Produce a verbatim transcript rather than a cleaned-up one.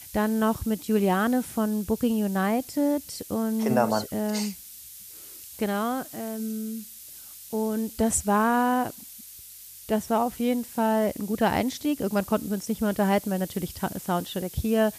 Dann noch mit Juliane von Booking United und Kindermann. Ähm, genau. Ähm, und das war, das war auf jeden Fall ein guter Einstieg. Irgendwann konnten wir uns nicht mehr unterhalten, weil natürlich ta- Soundcheck hier